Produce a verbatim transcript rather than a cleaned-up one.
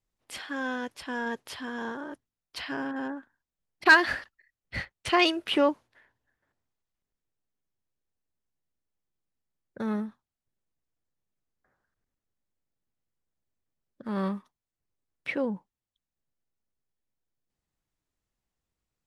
차, 차, 차, 차, 차, 차임표. 어, 어, 표.